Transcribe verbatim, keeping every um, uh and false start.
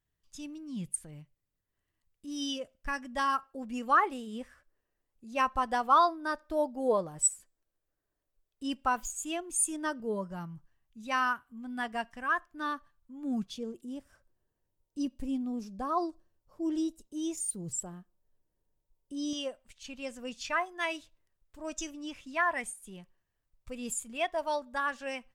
темницы. И когда убивали их, я подавал на то голос. И по всем синагогам я многократно мучил их и принуждал хулить Иисуса. И в чрезвычайной против них ярости преследовал даже